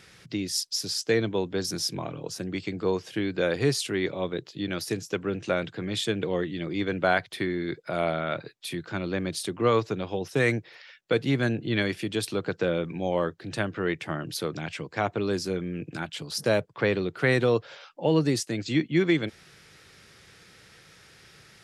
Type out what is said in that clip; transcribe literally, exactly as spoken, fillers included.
these sustainable business models, and we can go through the history of it, you know, since the Brundtland Commission, or, you know, even back to uh, to kind of limits to growth and the whole thing. But even, you know, if you just look at the more contemporary terms, so natural capitalism, natural step, cradle to cradle, all of these things, you, you've even